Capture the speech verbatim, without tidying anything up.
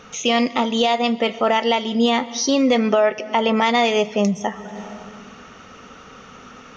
acción aliada en perforar la línea Hindenburg alemana de defensa.